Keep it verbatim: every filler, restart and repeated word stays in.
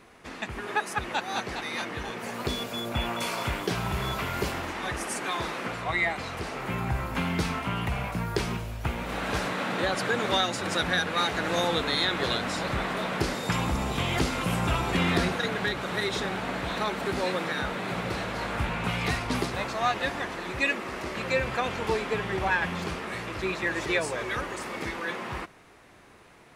We're listening to rock in the ambulance. Likes the stone. Oh yeah. Yeah, it's been a while since I've had rock and roll in the ambulance. Anything to make the patient comfortable and happy. Makes a lot different. You get them, you get them comfortable, you get them relaxed. It's easier to deal with. Nervous when we were in